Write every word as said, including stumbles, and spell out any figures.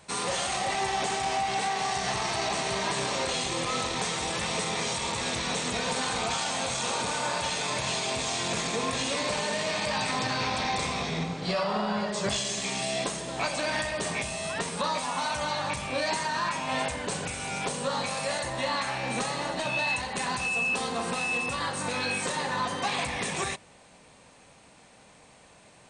Your dream, a dream for horror, yeah. For the good guys and the bad guys, the motherfucking monsters and our bad.